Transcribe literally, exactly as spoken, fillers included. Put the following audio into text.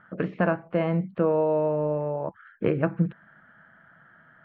prestare attento e appunto